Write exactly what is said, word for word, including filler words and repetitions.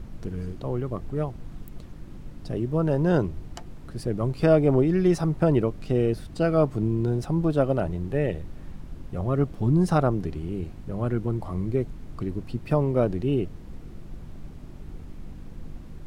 것들을 떠올려 봤고요. 자, 이번에는 글쎄 명쾌하게 뭐 일, 이, 삼 편 이렇게 숫자가 붙는 삼 부작은 아닌데, 영화를 본 사람들이, 영화를 본 관객 그리고 비평가들이